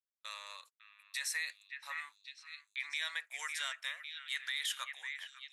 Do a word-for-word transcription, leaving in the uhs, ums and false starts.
जैसे हम इंडिया में कोर्ट जाते हैं, ये देश का कोर्ट है,